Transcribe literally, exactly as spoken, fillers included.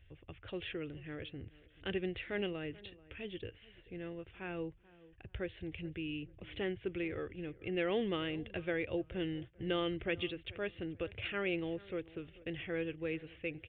of, of cultural inheritance and of internalized prejudice, you know, of how a person can be ostensibly or, you know, in their own mind, a very open, non-prejudiced person, but carrying all sorts of inherited ways of thinking